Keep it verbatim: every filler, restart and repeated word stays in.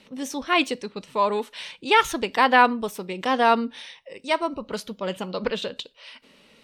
wysłuchajcie tych utworów. Ja sobie gadam, bo sobie gadam. Ja wam po prostu polecam dobre rzeczy.